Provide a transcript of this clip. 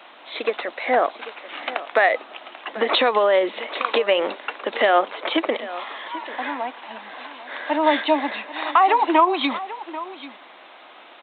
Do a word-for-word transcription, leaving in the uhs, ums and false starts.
she gets her pill. But the trouble is giving the pill to Tiffany. I don't like pills. I don't like jungle juice. I don't know you. I don't know you.